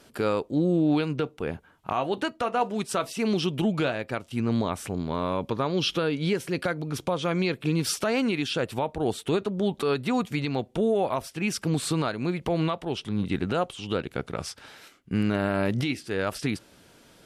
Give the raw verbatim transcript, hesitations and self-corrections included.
у эн дэ пэ. А вот это тогда будет совсем уже другая картина маслом, потому что если как бы госпожа Меркель не в состоянии решать вопрос, то это будут делать, видимо, по австрийскому сценарию. Мы ведь, по-моему, на прошлой неделе, да, обсуждали как раз действия австрийского.